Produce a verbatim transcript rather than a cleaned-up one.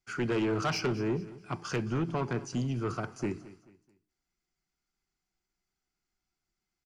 fut d'ailleurs achevé après deux tentatives ratées.